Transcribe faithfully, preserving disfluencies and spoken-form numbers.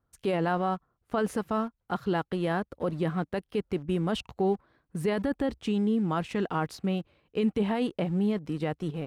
اس کے علاوہ فلسفہ، اخلاقیات اور یہاں تک کہ طبی مشق کو زیادہ تر چینی مارشل آرٹس میں انتہائی اہمیت دی جاتی ہے۔